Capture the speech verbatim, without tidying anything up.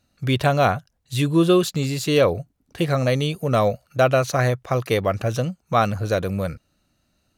बिथाङा जिगुजौ स्निजिसे आव थैखांनायनि उनाव दादा साहेब फाल्के बान्थाजों मान होजादोंमोन।